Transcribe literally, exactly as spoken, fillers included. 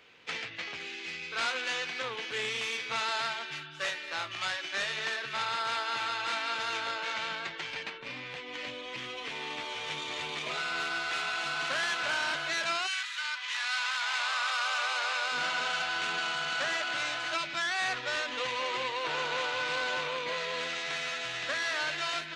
Tra le nubi va senza mai fermare. Sembra che lo sappia, se ti sto perdendo.